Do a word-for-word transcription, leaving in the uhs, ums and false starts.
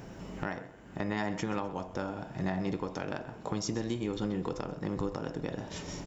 right? And then I drink a lot of water, and then I need to go toilet. Coincidentally, he also need to go toilet. Then we go toilet together.